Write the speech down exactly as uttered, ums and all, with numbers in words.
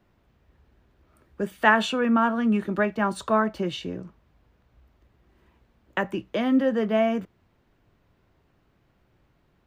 With fascial remodeling, you can break down scar tissue. At the end of the day,